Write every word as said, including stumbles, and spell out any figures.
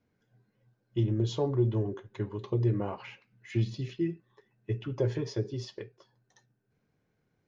Il me semble donc que votre démarche, justifiée, est tout à fait satisfaite.